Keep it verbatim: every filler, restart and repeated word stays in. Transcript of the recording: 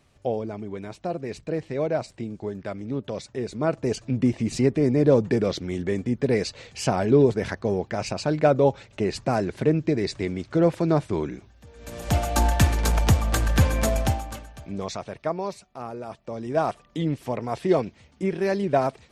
Hola, muy buenas tardes, trece horas cincuenta minutos, es martes diecisiete de enero de dos mil veintitrés. Saludos de Jacobo Casa Salgado, que está al frente de este micrófono azul. Nos acercamos a la actualidad, información y realidad